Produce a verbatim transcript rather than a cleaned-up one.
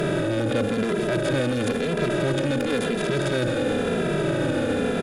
attorney's unfortunate death is